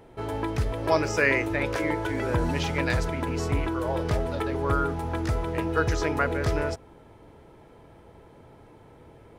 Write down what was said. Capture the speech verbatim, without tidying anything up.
I want to say thank you to the Michigan S B D C for all the help that they were in purchasing my business.